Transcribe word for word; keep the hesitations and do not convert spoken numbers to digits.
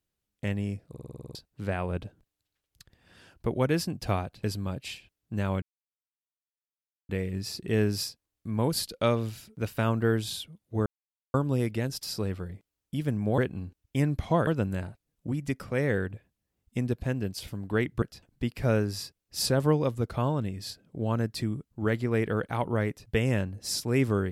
any valid. But what isn't taught as much nowadays is most of the founders were firmly against slavery, even more Britain. In part, more than that, we declared independence from Great Britain because several of the colonies wanted to regulate or outright ban slavery